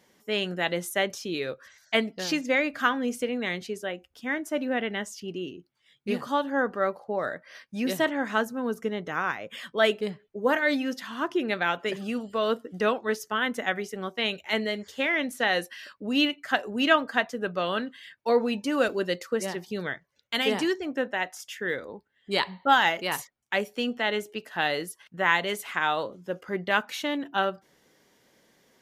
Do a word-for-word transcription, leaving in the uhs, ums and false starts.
thing that is said to you. And yeah. she's very calmly sitting there and she's like, Karen said you had an S T D. You yeah. called her a broke whore. You yeah. said her husband was going to die. Like, yeah. what are you talking about that you both don't respond to every single thing? And then Karen says, we cut, we don't cut to the bone, or we do it with a twist yeah. of humor. And yeah. I do think that that's true. Yeah. But yeah. I think that is because that is how the production of